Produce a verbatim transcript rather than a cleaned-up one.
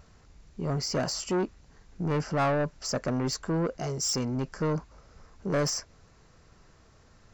Yong Siak Street, Mayflower Secondary School and Saint Nicholas